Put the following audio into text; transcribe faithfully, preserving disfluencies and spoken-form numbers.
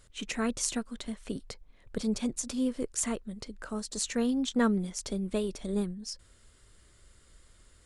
She tried to struggle to her feet, but intensity of excitement had caused a strange numbness to invade her limbs.